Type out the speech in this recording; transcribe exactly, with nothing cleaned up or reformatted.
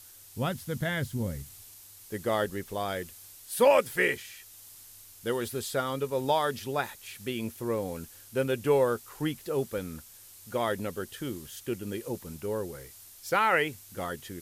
What's the password? The guard replied, Swordfish! There was the sound of a large latch being thrown. Then the door creaked open. Guard number two stood in the open doorway. Sorry, guard two